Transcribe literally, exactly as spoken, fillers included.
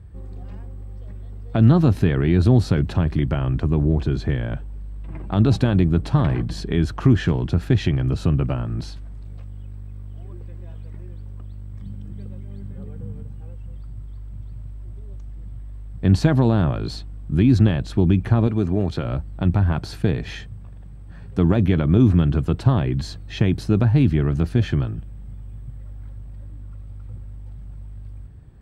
Another theory is also tightly bound to the waters here. Understanding the tides is crucial to fishing in the Sundarbans. In several hours, these nets will be covered with water and perhaps fish. The regular movement of the tides shapes the behavior of the fishermen.